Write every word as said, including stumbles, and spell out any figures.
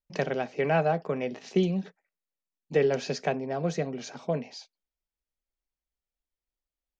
relacionada con el Þing de los escandinavos y anglosajones.